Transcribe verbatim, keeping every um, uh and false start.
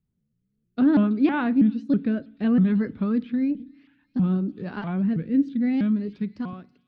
Um, yeah, if you just look up Ellen Everett Poetry, um, I have an Instagram and a TikTok,